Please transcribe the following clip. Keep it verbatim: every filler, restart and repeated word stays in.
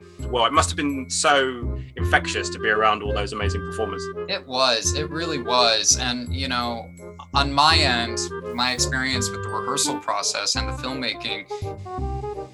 Well, it must have been so infectious to be around all those amazing performers. It was. It really was. And, you know, on my end, my experience with the rehearsal process and the filmmaking,